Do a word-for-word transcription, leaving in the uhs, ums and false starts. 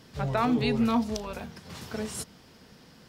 А там видно горы. Красиво.